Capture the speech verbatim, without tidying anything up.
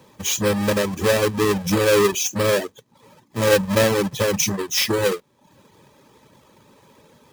Muslim man tried to enjoy a snack and had no intention of sharing.